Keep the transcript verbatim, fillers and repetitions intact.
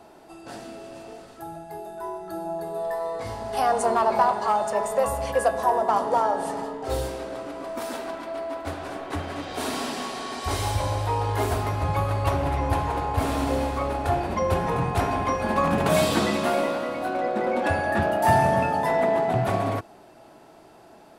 Hands are not about politics. This is a poem about love.